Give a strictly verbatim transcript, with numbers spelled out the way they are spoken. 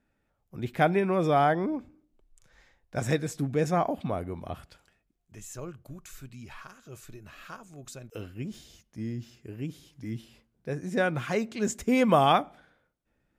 Und ich kann dir nur sagen, das hättest du besser auch mal gemacht. Das soll gut für die Haare, für den Haarwuchs sein. Richtig, richtig. Das ist ja ein heikles Thema.